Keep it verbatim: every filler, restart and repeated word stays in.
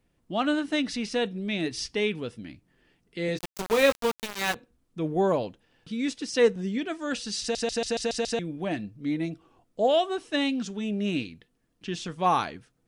One of the things he said to me that stayed with me is the way of looking at the world. He used to say that the universe is set you win, meaning all the things we need to survive